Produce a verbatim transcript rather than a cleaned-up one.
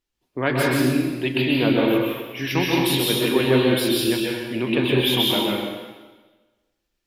Maxime décline alors, jugeant qu'il serait déloyal de saisir une occasion semblable.